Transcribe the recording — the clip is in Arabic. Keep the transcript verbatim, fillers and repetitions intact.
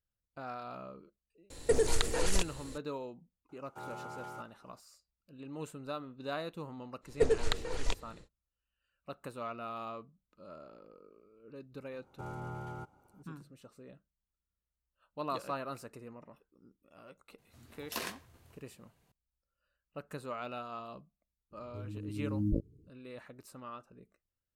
آه انهم بدأوا يركزوا على الشخصيات الثانية خلاص. اللي الموسم ذا من بدايته هم مركزين على الشخصيات الثانية، ركزوا على آه ريد ريوتو، نسيت اسم الشخصية والله صاير أنسى كثير مرة. كريشما كريشما ركزوا على آه جيرو اللي حق السماعات هذيك،